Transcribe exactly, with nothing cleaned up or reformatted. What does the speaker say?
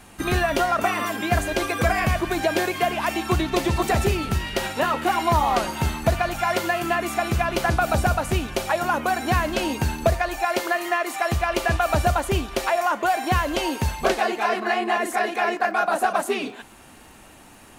Sembilan dolar band, biar sedikit beres. Ku pinjam lirik dari adikku dituju ku caci. Now come on, berkali-kali menari-nari sekali-kali tanpa basa-basi. Ayolah bernyanyi, berkali-kali menari-nari sekali-kali tanpa basa-basi. Ayolah bernyanyi, berkali-kali menari-nari sekali-kali tanpa basa-basi.